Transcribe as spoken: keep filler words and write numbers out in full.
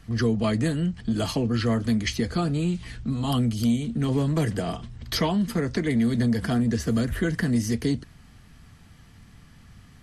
جو بایدن لە هەڵبژاردن گشتیەکانی مانگی نۆڤەمبەردا ترامپ فرەتر لە نێوەی دەنگەکانی دەسەبەر کرد کە نزیکەی